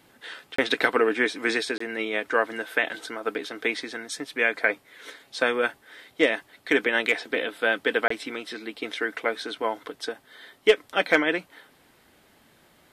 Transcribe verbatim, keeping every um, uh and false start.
Changed a couple of resistors in the uh, driving the F E T and some other bits and pieces, and it seems to be okay. So uh, yeah, could have been, I guess, a bit of uh, bit of eighty meters leaking through close as well. But uh, yep, okay, matey.